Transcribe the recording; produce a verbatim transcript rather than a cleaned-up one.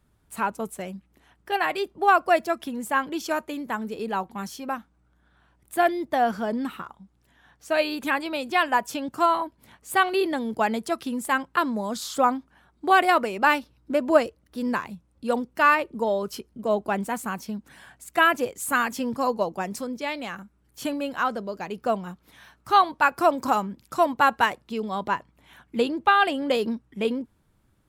差足济。过来你抹过足轻松，你小叮当一伊流汗湿啊，真的很好。所以听入面这六千块送你两罐的足轻松按摩霜，抹了袂歹，要买紧来。用加五千五罐才三千，加一三千块五罐，剩这尔。清明后就无甲你讲啊。空八空空空八八九五八零八零零零